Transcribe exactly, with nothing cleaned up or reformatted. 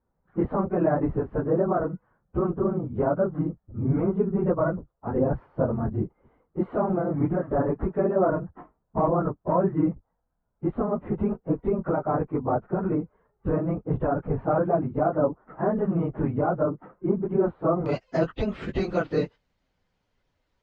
इस सॉन्ग के लिरिक्स सजेले बारन टुन टुन यादव जी, म्यूजिक दिले बारन आर्या शर्मा जी। इस सॉन्ग में वीडियो डायरेक्टिंग कैले बारन पवन पॉल जी। इस सॉन्ग में फिटिंग एक्टिंग कलाकार की बात कर ली training star Khesari Lal Yadav and Neetu Yadav. ये वीडियो सॉन्ग में एक्टिंग फिटिंग करते